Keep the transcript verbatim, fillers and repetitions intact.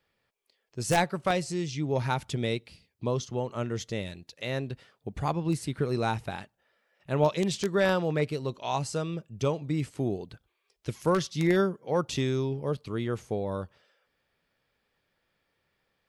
The sacrifices you will have to make, most won't understand and will probably secretly laugh at. And while Instagram will make it look awesome, don't be fooled. The first year or two or three or four